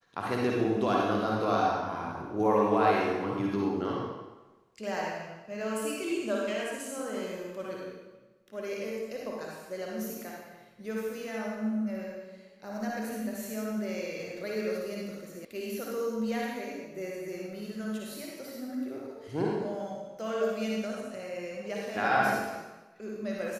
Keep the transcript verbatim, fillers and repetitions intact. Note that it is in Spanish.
a gente puntual, no tanto a, a worldwide como en YouTube, ¿no? Claro, pero sí que lindo que hagas eso de, por, por épocas de la música. Yo fui a, un, a una presentación de El Rey de los Vientos que, se, que hizo todo un viaje desde mil ochocientos, si no me equivoco, ¿Mm? Con todos los vientos, eh, un viaje claro. a la música. Me pareció